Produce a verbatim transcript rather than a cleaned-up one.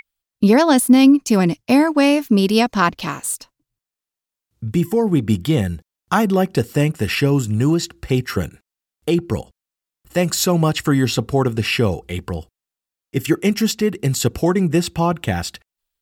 You're listening to an Airwave Media Podcast. Before we begin, I'd like to thank the show's newest patron, April. Thanks so much for your support of the show, April. If you're interested in supporting this podcast,